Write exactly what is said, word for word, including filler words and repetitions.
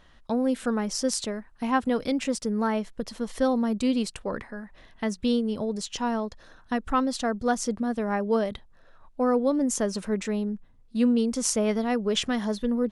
only for my sister. I have no interest in life but to fulfill my duties toward her, as being the oldest child, I promised our Blessed Mother I would. Or a woman says of her dream, "You mean to say that I wish my husband were